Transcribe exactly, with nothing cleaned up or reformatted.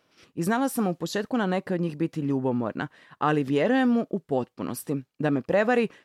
I znala sam u početku na neke od njih biti ljubomorna, ali vjerujem mu u potpunosti. Da me prevari